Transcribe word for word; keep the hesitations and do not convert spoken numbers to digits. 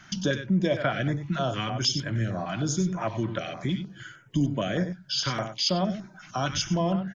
Städten der Vereinigten Arabischen Emirate sind Abu Dhabi, Dubai, Sharjah, Ajman,